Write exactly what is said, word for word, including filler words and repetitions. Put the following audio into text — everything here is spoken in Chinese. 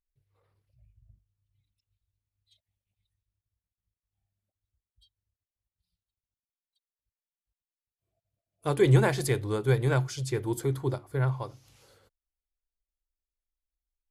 啊，对，牛奶是解毒的，对，牛奶是解毒催吐的，非常好的。